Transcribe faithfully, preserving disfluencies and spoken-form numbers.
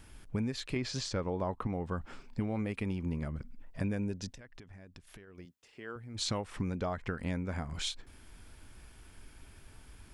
When this case is settled, I'll come over and we'll make an evening of it." And then the detective had to fairly tear himself from the doctor and the house.